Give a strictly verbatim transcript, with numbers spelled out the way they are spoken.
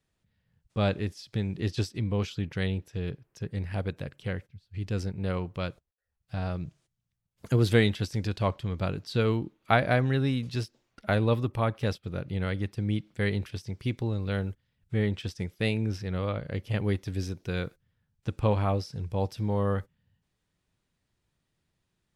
but it's been it's just emotionally draining to to inhabit that character. So he doesn't know, but um, it was very interesting to talk to him about it. So I, I'm really just I love the podcast for that. You know, I get to meet very interesting people and learn very interesting things. You know, I, I can't wait to visit the the Poe House in Baltimore.